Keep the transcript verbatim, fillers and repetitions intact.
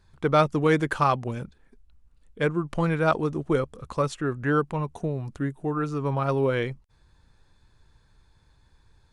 about the way the cob went. Edward pointed out with the whip a cluster of deer upon a coombe three quarters of a mile away.